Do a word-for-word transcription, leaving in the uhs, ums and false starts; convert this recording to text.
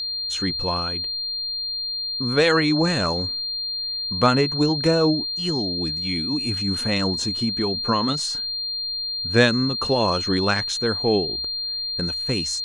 replied. Very well, but it will go ill with you if you fail to keep your promise. Then the claws relaxed their hold, and the face